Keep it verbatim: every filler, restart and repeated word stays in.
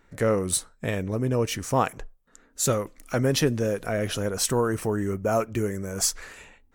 goes and let me know what you find. So I mentioned that I actually had a story for you about doing this.